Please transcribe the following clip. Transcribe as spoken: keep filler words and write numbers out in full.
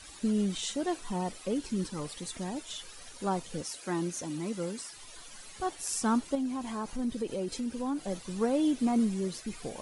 He should have had eighteen toes to stretch, like his friends and neighbors, but something had happened to the eighteenth one a great many years before.